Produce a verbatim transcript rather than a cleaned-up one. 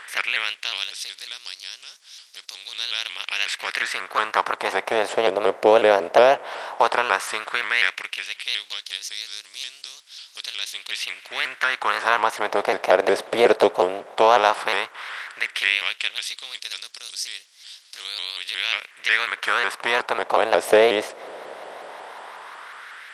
estar levantado a las seis de la mañana, me pongo una alarma a las cuatro y cincuenta porque sé que del sueño no me puedo levantar, otra a las cinco y media porque sé que voy a querer seguir durmiendo, otra a las cinco y cincuenta y con esa alarma se me tengo que quedar despierto con toda la fe de que voy a quedar así como intentando producir. Pero llego, llego, me quedo despierto, me comen las seis.